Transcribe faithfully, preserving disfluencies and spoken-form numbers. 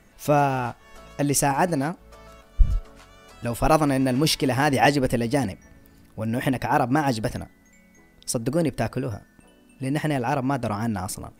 فاللي ساعدنا لو فرضنا ان المشكلة هذه عجبت الاجانب وانه احنا كعرب ما عجبتنا، صدقوني بتاكلوها، لان احنا العرب ما دروا عنا اصلا.